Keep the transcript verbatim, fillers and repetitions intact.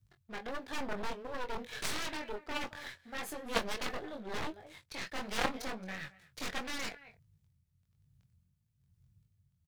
mà đơn thân của mình nuôi đến hai ba đứa con và sự nghiệp người ta vẫn lừng lẫy, chả cần cái ông chồng nào, chả cần ai.